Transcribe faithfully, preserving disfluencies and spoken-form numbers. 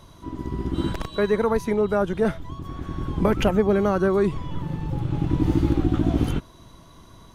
कहीं देख रहे हो भाई सिग्नल पे आ चुके हैं, बस ट्रैफिक बोले ना आ जाए कोई।